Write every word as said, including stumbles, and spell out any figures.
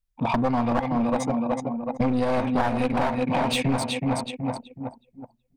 الحضانة ولا رحمة ولا رسم ولا رسم يقول يا يعني يرجع محدش فينا